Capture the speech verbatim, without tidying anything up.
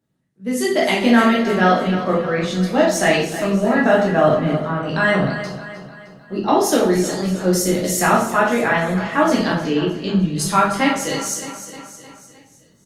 Visit the Economic Development Corporation's website for more about development on the island. We also recently posted a South Padre Island housing update in News Talk Texas.